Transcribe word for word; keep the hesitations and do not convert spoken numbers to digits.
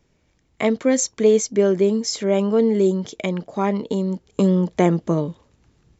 Empress Place Building Serangoon Link and Kwan Im Tng Temple